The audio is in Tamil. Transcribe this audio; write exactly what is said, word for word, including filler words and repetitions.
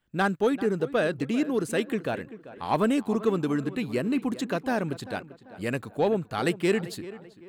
நான் போயிட்டு இருந்தப்ப திடீர்னு ஒரு சைக்கிள்காரன் அவனே குறுக்க வந்து விழுந்துட்டு என்னை புடிச்சு கத்த ஆரம்பிச்சுட்டான். எனக்கு கோவம் தலைக்கேறிடுச்சு.